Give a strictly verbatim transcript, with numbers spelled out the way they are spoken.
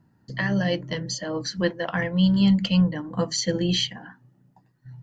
The Ottomans allied themselves with the Armenian Kingdom of Cilicia.